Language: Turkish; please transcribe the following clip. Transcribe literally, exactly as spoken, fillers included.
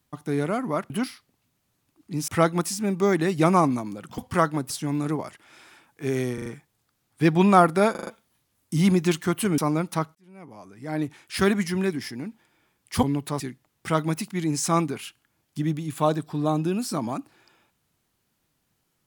yapmakta yarar var. Pragmatizmin böyle yan anlamları, çok pragmatisyonları var. Ee, ve bunlar da iyi midir, kötü mü? İnsanların takdirine bağlı. Yani şöyle bir cümle düşünün. Çok notasyon, pragmatik bir insandır gibi bir ifade kullandığınız zaman